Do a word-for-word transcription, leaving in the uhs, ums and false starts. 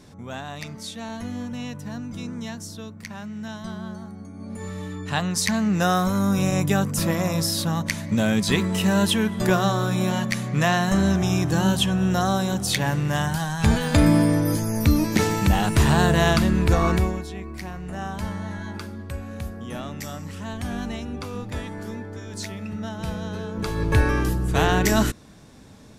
와인잔에 담긴 약속 하나 항상 너의 곁에서 널 지켜줄 거야 날 믿어준 너였잖아 나 바라는 건 오직 하나 영원한 행복을 꿈꾸지만 화려